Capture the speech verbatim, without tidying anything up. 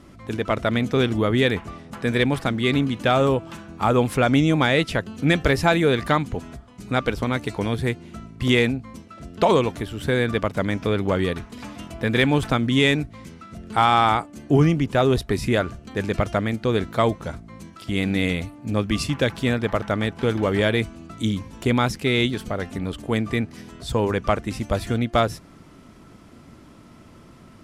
del departamento del Guaviare. Tendremos también invitado a don Flaminio Maecha, un empresario del campo, una persona que conoce bien todo lo que sucede en el departamento del Guaviare. Tendremos también a un invitado especial del departamento del Cauca, quien eh, nos visita aquí en el departamento del Guaviare, y qué más que ellos para que nos cuenten sobre participación y paz